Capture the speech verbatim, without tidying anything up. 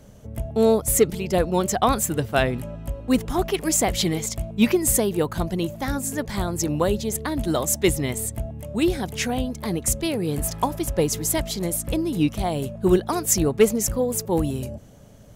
or simply don't want to answer the phone. With Pocket Receptionist, you can save your company thousands of pounds in wages and lost business. We have trained and experienced office-based receptionists in the U K who will answer your business calls for you.